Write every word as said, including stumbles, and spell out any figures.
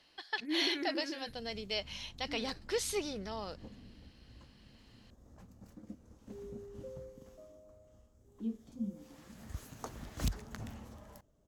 鹿児島隣で、なんか屋久杉の、ゆっくり